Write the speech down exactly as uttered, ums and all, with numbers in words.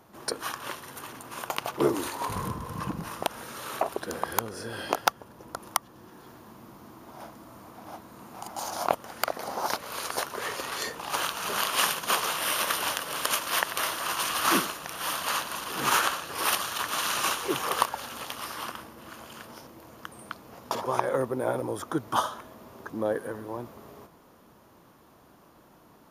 Whoa. What the hell is that? Goodbye, urban animals. Goodbye. Good night, everyone.